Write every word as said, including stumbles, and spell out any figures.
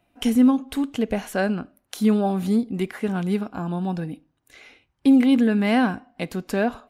quasiment toutes les personnes qui ont envie d'écrire un livre à un moment donné. Ingrid Lemaire est auteure